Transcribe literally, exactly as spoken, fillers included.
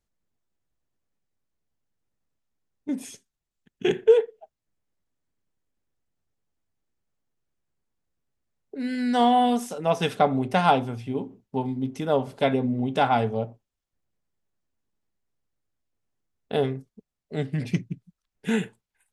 Nossa, nossa, eu ia ficar muita raiva, viu? Vou mentir, não, eu ficaria muita raiva. É.